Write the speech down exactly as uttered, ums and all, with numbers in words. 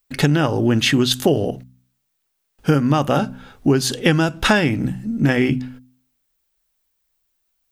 Canal when she was four. Her mother was Emma Payne, née